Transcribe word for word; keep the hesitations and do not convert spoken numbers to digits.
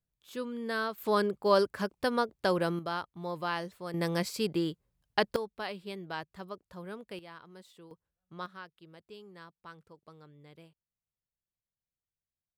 ꯆꯨꯝꯅ phone call ꯈꯛꯇꯃꯛ ꯇꯧꯔꯝꯕ ꯃꯣꯕꯥꯏꯜ ꯐꯣꯟꯅ ꯉꯁꯤꯗꯤ ꯑꯇꯣꯞꯄ ꯑꯍꯦꯟꯕ ꯊꯕꯛ ꯊꯧꯔꯝ ꯀꯌꯥ ꯑꯃꯁꯨ ꯃꯍꯥꯛꯀꯤ ꯃꯇꯦꯡꯅ ꯄꯥꯡꯊꯣꯛꯄ ꯉꯝꯅꯔꯦ꯫